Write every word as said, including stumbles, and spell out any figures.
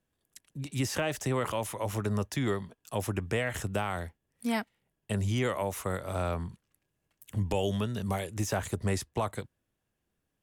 je schrijft heel erg over, over de natuur, over de bergen daar. Ja. En hier over um, bomen. Maar dit is eigenlijk het meest plakke,